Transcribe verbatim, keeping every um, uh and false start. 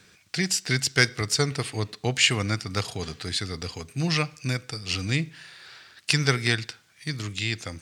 тридцать-тридцать пять процентов от общего нетто-дохода. То есть это доход мужа нетто, жены, киндергельд и другие там